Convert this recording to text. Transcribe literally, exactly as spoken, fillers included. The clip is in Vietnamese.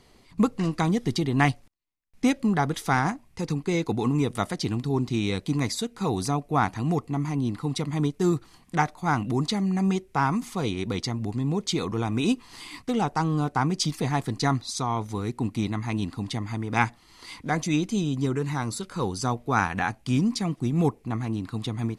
mức cao nhất từ trước đến nay. Tiếp đà bứt phá, theo thống kê của Bộ Nông nghiệp và Phát triển Nông thôn thì kim ngạch xuất khẩu rau quả tháng một năm hai nghìn không trăm hai mươi tư đạt khoảng bốn trăm năm mươi tám phẩy bảy trăm bốn mươi mốt triệu đô la Mỹ, tức là tăng tám mươi chín phẩy hai phần trăm so với cùng kỳ năm hai nghìn không trăm hai mươi ba. Đáng chú ý thì nhiều đơn hàng xuất khẩu rau quả đã kín trong quý một năm hai nghìn không trăm hai mươi